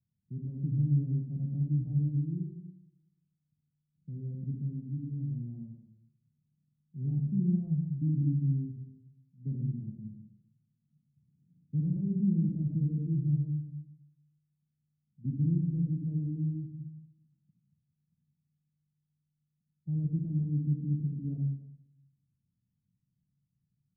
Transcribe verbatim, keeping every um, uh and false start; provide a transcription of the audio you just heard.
Firman Tuhan yang pada pagi hari ini saya berikan judul adalah Latihlah dirimu beribadah. Ya, Bapak Ibu yang dikasihi oleh Tuhan, di gereja kita ini, kalau kita mengikuti setiap